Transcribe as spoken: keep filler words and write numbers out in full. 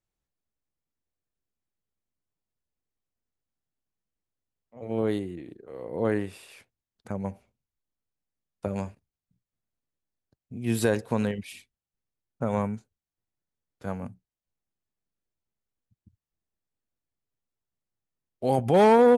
Oy, oy. Tamam, tamam. Güzel konuymuş. Tamam, tamam. Obo!